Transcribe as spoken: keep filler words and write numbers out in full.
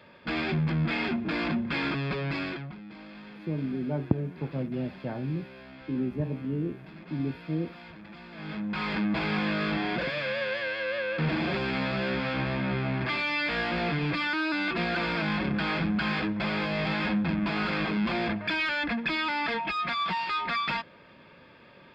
Sur le lagon corallien calme et les herbiers qui le font